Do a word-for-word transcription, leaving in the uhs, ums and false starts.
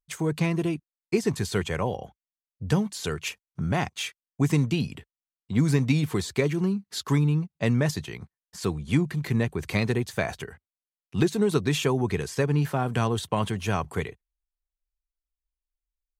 for a candidate isn't to search at all. Don't search, match with Indeed. Use Indeed for scheduling, screening, and messaging so you can connect with candidates faster. Listeners of this show will get a seventy-five dollars sponsored job credit.